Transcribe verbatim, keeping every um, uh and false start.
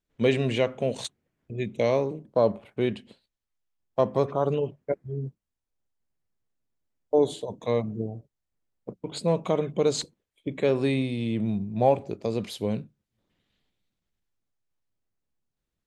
Mesmo já com receitas e tal, pá, prefiro. Pá, para a carne não ficar osso, ok, bom. É porque senão a carne parece que fica ali morta, estás a perceber?